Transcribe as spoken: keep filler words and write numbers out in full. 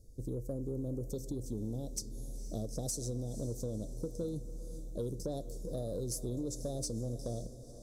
If you're a Farm Bureau member, fifty if you're not. Uh, classes in that one are filling up quickly. eight o'clock uh, is the English class, and one o'clock